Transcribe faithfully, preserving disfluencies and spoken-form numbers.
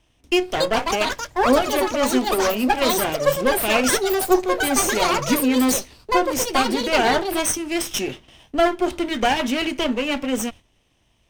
Itaubaté, onde apresentou a empresários locais o potencial de Minas como estado ideal para se investir. Na oportunidade, ele também apresentou